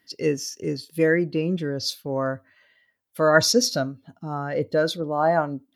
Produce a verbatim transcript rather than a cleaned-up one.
is is very dangerous for for our system. Uh, it does rely on